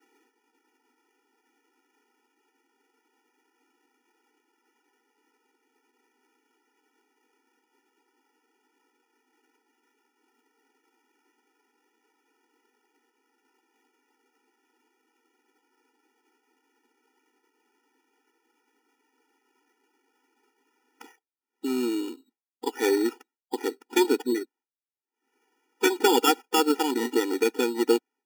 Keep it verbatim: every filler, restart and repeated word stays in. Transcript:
嗯 ，OK OK，听着是没，但是我大大致上理解你的争议都